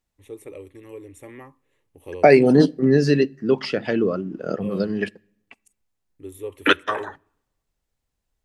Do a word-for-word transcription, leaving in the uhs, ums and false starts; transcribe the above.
مسلسل او اتنين هو اللي مسمع وخلاص. ايوه، نز- نزلت لوكشة حلوة رمضان اه اللي فات. بالظبط، فتلاقي